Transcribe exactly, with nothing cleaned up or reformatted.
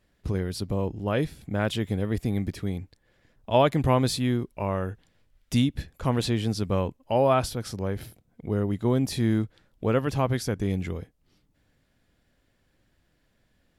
players about life, magic, and everything in between. All I can promise you are deep conversations about all aspects of life where we go into whatever topics that they enjoy.